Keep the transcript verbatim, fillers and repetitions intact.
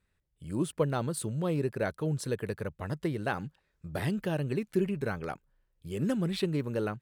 Use பண்ணாம சும்மா இருக்குற அக்கவுண்ட்ஸ்ல கிடக்குற பணத்தையெல்லாம் பேங்க்காரங்களே திருடிடுறாங்களாம், என்ன மனுஷங்க இவங்கெல்லாம்!